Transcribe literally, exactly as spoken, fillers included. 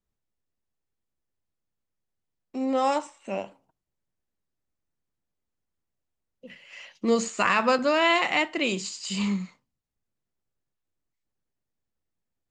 Nossa, no sábado é, é triste.